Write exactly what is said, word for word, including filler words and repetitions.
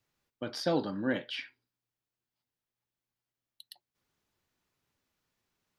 but seldom rich.